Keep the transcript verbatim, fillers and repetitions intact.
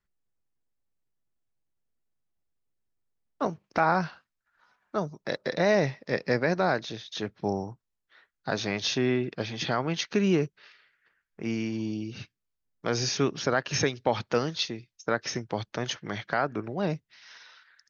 Não, tá. Não, é, é, é é verdade. Tipo, a gente, a gente realmente cria. E, mas isso, será que isso é importante? Será que isso é importante pro mercado? Não é.